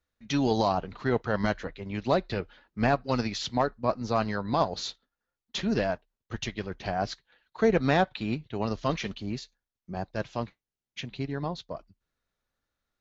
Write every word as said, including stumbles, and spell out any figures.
do a lot in Creo Parametric, and you'd like to map one of these smart buttons on your mouse to that particular task, create a map key to one of the function keys, map that function key to your mouse button.